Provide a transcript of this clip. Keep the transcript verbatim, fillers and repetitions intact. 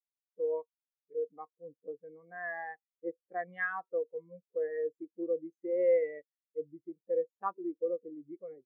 eh, ma appunto se non è estraniato, comunque sicuro di sé e disinteressato di quello che gli dicono, è